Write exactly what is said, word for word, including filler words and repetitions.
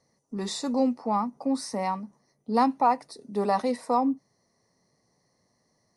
Le second point concerne l'impact de la réforme